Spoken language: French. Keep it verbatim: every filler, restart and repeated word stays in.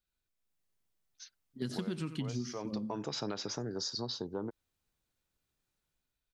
Il y a très peu Ouais, de gens qui le ouais, jouent, je en même temps, en trouve. même temps, c'est un assassin. Les assassins, c'est jamais.